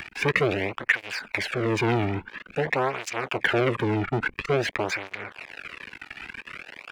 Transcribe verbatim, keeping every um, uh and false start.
Secondly, because, as far as I know, that guy is like a carved in, please pass over.